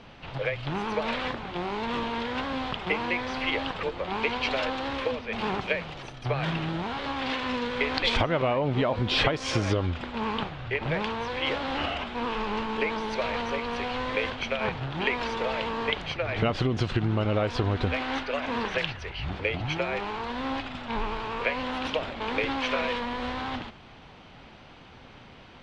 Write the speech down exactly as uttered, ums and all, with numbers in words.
Rechts zwei. In links vier. Gruppe. Nicht schneiden. Vorsicht. Rechts zwei. In ich habe aber irgendwie auch einen Scheiß zusammen. In rechts vier. Links zweiundsechzig. Nicht schneiden. Links drei. Nicht schneiden. Ich bin absolut unzufrieden mit meiner Leistung heute. Rechts dreiundsechzig. Nicht schneiden. Rechts zwei. Nicht schneiden.